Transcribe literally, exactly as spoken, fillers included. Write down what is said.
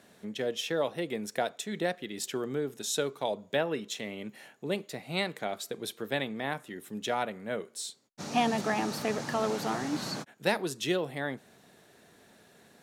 Judge Cheryl Higgins got two deputies to remove the so-called belly chain linked to handcuffs that was preventing Matthew from jotting notes. Hannah Graham's favorite color was orange. That was Jill Harrington.